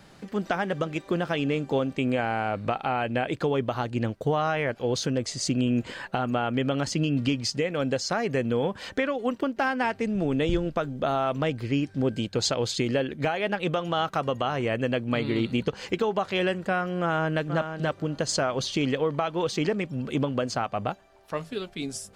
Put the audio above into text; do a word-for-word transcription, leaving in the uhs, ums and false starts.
Puntahan, nabanggit ko na kanina yung konting uh, ba, uh, na ikaw ay bahagi ng choir at also nagsisinging, um, uh, may mga singing gigs din on the side, ano? Pero puntahan natin muna yung pag-migrate uh, mo dito sa Australia. Gaya ng ibang mga kababayan na nag-migrate mm. dito. Ikaw ba kailan kang uh, nag, uh, napunta sa Australia or bago Australia, may ibang bansa pa ba? From Philippines,